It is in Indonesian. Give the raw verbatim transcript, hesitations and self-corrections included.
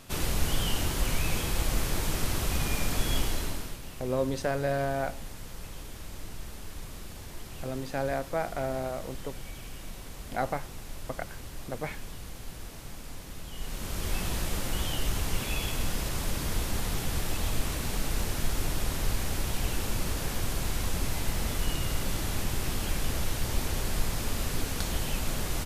Kalau misalnya kalau misalnya apa uh, untuk apa apa apa